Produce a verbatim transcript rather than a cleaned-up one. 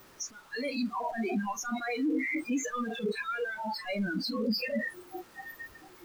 zwar alle ihm auch an den Hausarbeiten, dies aber mit totaler Teilnahmslosigkeit.